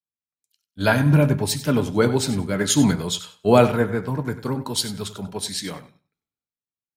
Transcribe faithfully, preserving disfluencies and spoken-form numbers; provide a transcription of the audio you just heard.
La hembra deposita los huevos en lugares húmedos o alrededor de troncos en descomposición.